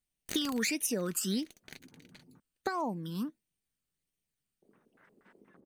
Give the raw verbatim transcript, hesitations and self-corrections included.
第五十九集，道明。